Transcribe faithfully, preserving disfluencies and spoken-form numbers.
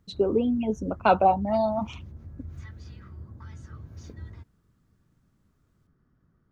As galinhas, uma cabra anã.